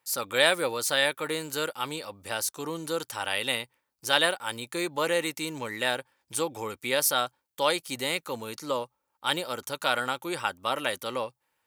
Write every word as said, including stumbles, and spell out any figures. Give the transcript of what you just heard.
सगळ्या वेवसाया कडेन जर आमी अभ्यास करून जर थारायलें जाल्यार आनीकय बरे रितीन म्हणल्यार जो घोळपी आसा तोय कितेंय कमयतलो आनी अर्थकारणाकूय हातभार लायतलो